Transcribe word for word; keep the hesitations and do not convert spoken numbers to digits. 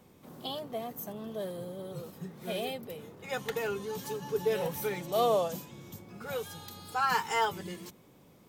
Ain't that some love? Hey, baby. You gotta put that on YouTube, put that yes, on Facebook. Lord. Crystal, find Alvin.